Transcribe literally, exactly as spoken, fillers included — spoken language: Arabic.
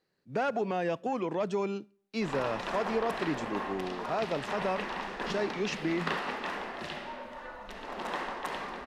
باب ما يقول الرجل إذا خدرت رجله. هذا الخدر شيء يشبه